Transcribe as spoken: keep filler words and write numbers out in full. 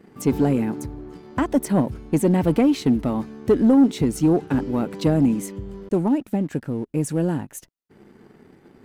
layout. At the top is a navigation bar that launches your at-work journeys. The right ventricle is relaxed.